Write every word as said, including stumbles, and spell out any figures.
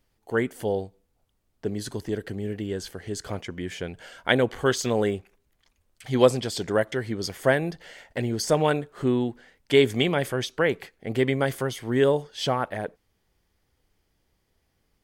grateful the musical theater community is for his contribution. I know personally, he wasn't just a director, he was a friend, and he was someone who gave me my first break and gave me my first real shot at